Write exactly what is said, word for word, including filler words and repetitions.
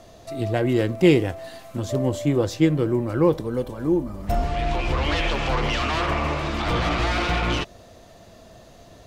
Es la vida entera, nos hemos ido haciendo el uno al otro, el otro al uno, ¿no? Me comprometo por mi honor a guardar